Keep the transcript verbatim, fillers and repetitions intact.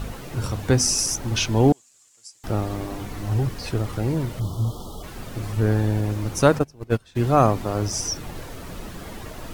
לחפש משמעות, לחפש את המהות של החיים, ומצא את עצמו דרך שירה, ואז